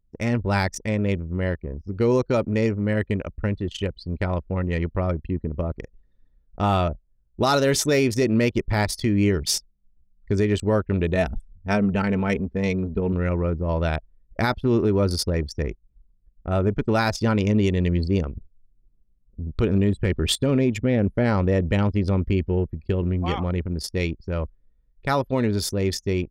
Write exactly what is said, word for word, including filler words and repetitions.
and blacks and Native Americans. Go look up Native American apprenticeships in California. You'll probably puke in a bucket. Uh, a lot of their slaves didn't make it past two years because they just worked them to death. Had them dynamiting things, building railroads, all that. Absolutely was a slave state. Uh, they put the last Yanni Indian in a museum. Put in the newspaper, Stone Age man found. They had bounties on people. If you killed them, you can wow. get money from the state. So California was a slave state.